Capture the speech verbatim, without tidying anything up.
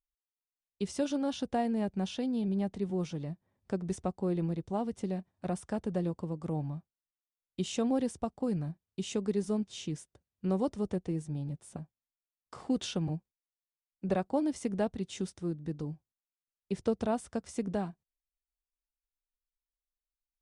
И все же наши тайные отношения меня тревожили, как беспокоили мореплавателя раскаты далекого грома. Еще море спокойно, еще горизонт чист, но вот-вот это изменится. К худшему. Драконы всегда предчувствуют беду. И в тот раз, как всегда,